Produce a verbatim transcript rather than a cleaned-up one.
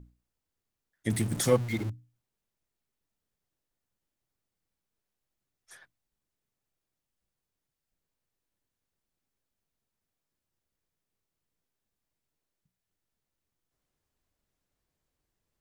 انت بتربي ايه؟